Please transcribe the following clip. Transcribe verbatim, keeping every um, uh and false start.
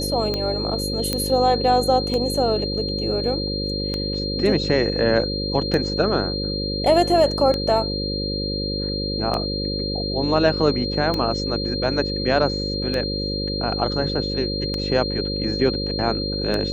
oynuyorum aslında. Şu sıralar biraz daha tenis ağırlıklı gidiyorum. Ciddi mi? Şey, e, kort tenisi değil mi? Evet evet, kortta. Ya onunla alakalı bir hikayem var aslında. Biz, ben de bir ara böyle e, arkadaşlar sürekli şey yapıyorduk, izliyorduk falan. E,